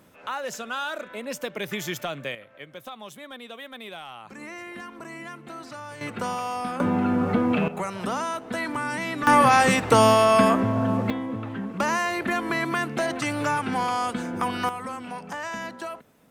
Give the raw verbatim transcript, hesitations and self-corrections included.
Ha de sonar en este preciso instante. Empezamos. Bienvenido, bienvenida. Brillan, brillan tus ojitos cuando te imagino bajito. Baby, en mi mente chingamos, aún no lo hemos hecho.